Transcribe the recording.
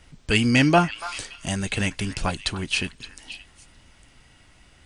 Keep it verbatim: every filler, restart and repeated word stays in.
beam member and the connecting plate to which it